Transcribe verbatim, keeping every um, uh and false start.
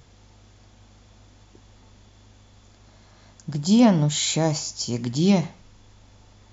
где оно счастье где